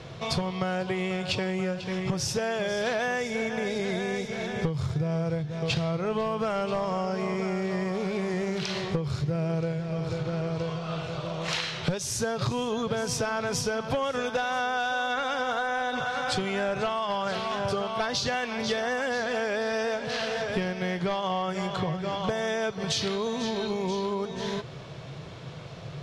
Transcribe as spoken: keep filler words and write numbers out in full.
تو ملیکه حسینی، دختر کرب و بلایی، دختر حس خوب سر سپردن توی راه تو قشنگه، یه نگاهی کن ببچون